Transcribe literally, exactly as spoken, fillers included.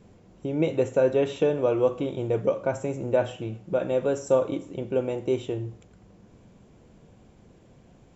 he made the suggestion while working in the broadcasting industry but never saw its implementation